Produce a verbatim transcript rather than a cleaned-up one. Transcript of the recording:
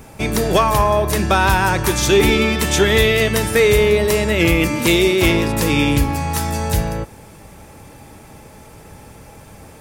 People walking by could see the trembling feeling in his knees.